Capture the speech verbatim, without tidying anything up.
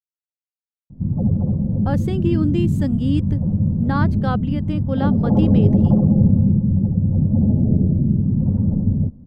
असें गी उं'दी संगीत, नाच काबलियतें कोला मती मेद ही।